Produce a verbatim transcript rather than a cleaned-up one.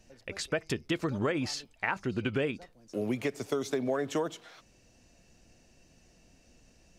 Expect a different race after the debate. When we get to Thursday morning, George,